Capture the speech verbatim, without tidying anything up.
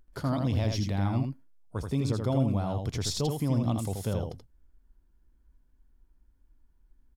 currently has you down, or things are going well, but you're still feeling unfulfilled.